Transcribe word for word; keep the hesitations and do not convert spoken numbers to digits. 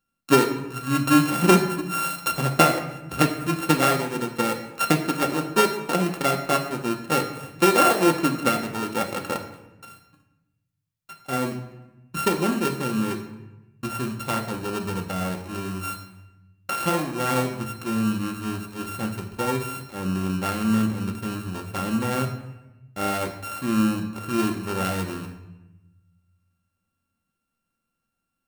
Um, so one of the things that we should talk a little bit about is how well the screen uses its sense of place and the environment and the things you will find there uh, to create variety.